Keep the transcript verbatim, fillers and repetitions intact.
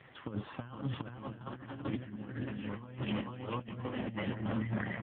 was found, found, found, found, found, found, found, found,